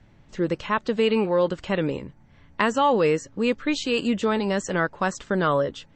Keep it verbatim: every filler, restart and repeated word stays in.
through the captivating world of ketamine. As always, we appreciate you joining us in our quest for knowledge.